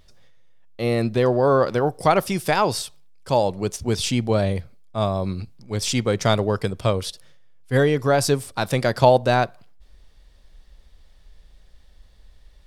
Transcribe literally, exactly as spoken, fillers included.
And there were there were quite a few fouls called with with Tshiebwe, um, with Tshiebwe trying to work in the post. Very aggressive. I think I called that.